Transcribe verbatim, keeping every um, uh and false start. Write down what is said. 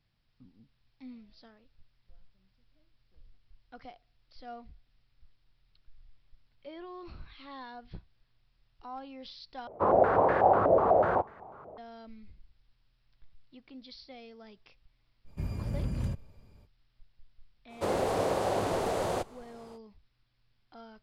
Mm, sorry. Okay, so it'll have all your stuff. Um, you can just say like click, and it will uh,